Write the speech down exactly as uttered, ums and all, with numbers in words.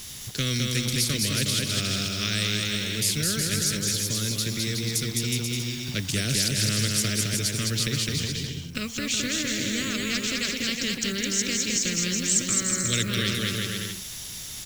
Welcome, thank you so much. Uh, I am a listener, and so it's fun to be able to be a guest, and I'm excited by this conversation. Oh, for sure. Yeah, we actually got connected through Sketchy Sermons. What a great, great, great.